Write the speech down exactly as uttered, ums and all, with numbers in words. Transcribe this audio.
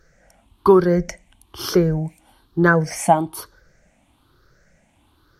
Gwryd, lliw, nawddsant.